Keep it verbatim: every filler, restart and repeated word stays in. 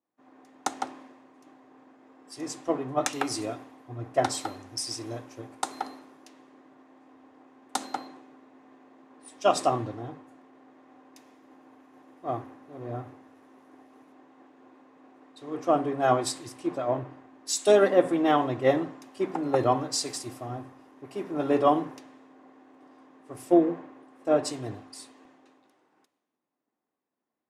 See, it's probably much easier on a gas ring. This is electric. It's just under now. Well, there we are. So what we'll try and do now is, is keep that on. Stir it every now and again, keeping the lid on. That's sixty-five. We're keeping the lid on for a full thirty minutes.